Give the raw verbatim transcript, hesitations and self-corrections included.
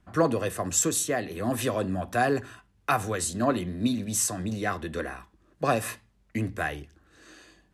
Un plan de réforme sociale et environnementale avoisinant les mille huit cents milliards de dollars. Bref, une paille.